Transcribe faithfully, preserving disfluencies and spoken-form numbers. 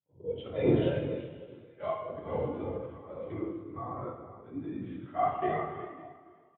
Ja, genau. Und äh, also jedes Mal, wenn ich, ach ja,